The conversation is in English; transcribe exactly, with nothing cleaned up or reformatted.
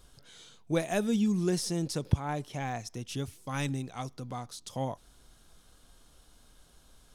Wherever you listen to podcasts that you're finding Out the Box Talk.